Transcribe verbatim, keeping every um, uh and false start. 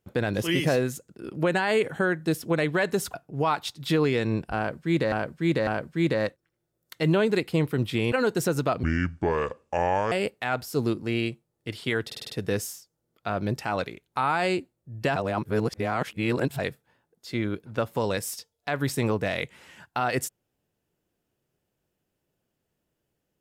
in on this Please. Because when I heard this, when I read this, watched Jillian uh, read it, uh, read it, uh, read it, and knowing that it came from Jean, I don't know what this says about me, but I, I absolutely adhere to, to this uh, mentality. I definitely am life to the fullest every single day. Uh, it's